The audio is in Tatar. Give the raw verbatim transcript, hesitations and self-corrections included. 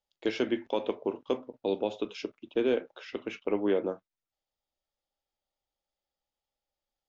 Кеше бик каты куркып, албасты төшеп китә дә кеше кычкырып уяна.